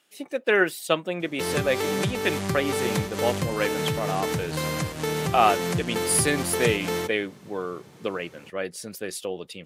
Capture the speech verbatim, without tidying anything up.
I think that there's something to be said. Like, we've been praising the Baltimore Ravens front office. Uh, I mean, since they they were the Ravens, right? Since they stole the team